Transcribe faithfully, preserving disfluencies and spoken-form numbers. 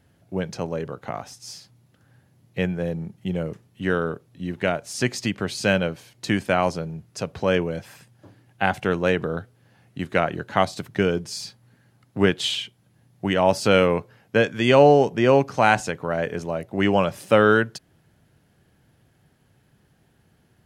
went to labor costs. And then, you know, you're, you've got sixty percent of two thousand to play with after labor. You've got your cost of goods, which we also, the, the old, the old classic, right, is like, we want a third